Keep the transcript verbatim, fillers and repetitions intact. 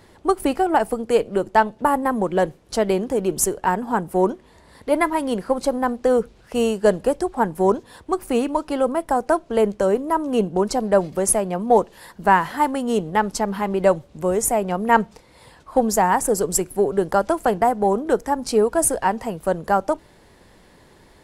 Mức phí các loại phương tiện được tăng ba năm một lần cho đến thời điểm dự án hoàn vốn. Đến năm hai nghìn không trăm năm mươi tư, khi gần kết thúc hoàn vốn, mức phí mỗi km cao tốc lên tới năm nghìn bốn trăm đồng với xe nhóm một và hai mươi nghìn năm trăm hai mươi đồng với xe nhóm năm. Khung giá sử dụng dịch vụ đường cao tốc vành đai bốn được tham chiếu các dự án thành phần cao tốc